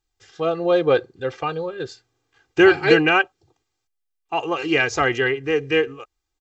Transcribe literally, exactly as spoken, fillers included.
fun way, but they're finding ways. They're I, they're not. Oh, yeah, sorry, Jerry. They're, they're